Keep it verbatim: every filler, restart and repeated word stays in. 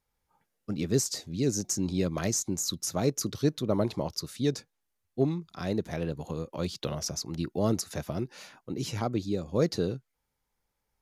Und ihr wisst, wir sitzen hier meistens zu zweit, zu dritt oder manchmal auch zu viert, um eine Perle der Woche euch donnerstags um die Ohren zu pfeffern. Und ich habe hier heute